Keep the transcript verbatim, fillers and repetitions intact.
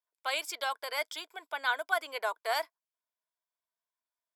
பயிற்சி டாக்டரை ட்ரீட்மெண்ட் பண்ண அனுப்பாதீங்க டாக்டர்.